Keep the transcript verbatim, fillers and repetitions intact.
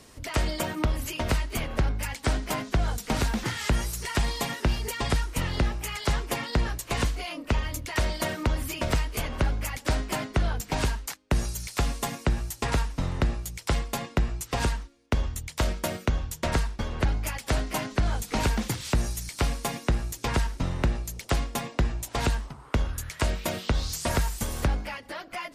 La música te toca, toca, toca. Hasta la vida loca, loca, loca, loca. Te encanta la música, te toca, toca, toca. Toca, toca, toca. Toca, toca,